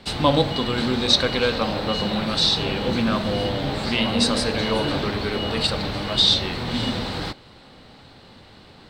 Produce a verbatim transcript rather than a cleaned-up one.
まあ、もっとドリブルで仕掛けられたのだと思いますし、オビナもフリーにさせるようなドリブルもできたと思いますし。